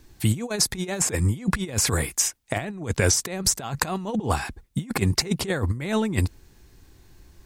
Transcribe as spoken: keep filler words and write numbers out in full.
for U S P S and U P S rates. And with the Stamps dot com mobile app, you can take care of mailing and